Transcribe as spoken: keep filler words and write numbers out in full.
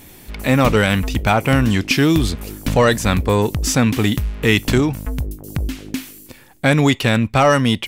another empty pattern you choose, for example simply A two, and we can parameter